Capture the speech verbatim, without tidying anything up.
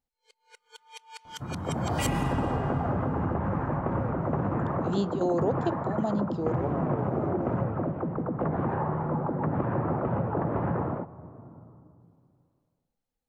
Видеоуроки по маникюру.